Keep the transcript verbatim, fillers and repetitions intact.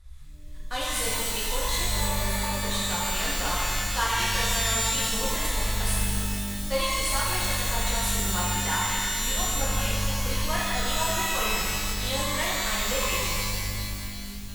आणि जरी एकोणीसशे दशकापर्यंत काही प्रकरणांची नोंद झाली असली तरी विसाव्या शतकाच्या सुरुवातीला युरोपमध्ये विक्रीवर अनिवार्यपणे नियंत्रण आणले गेले.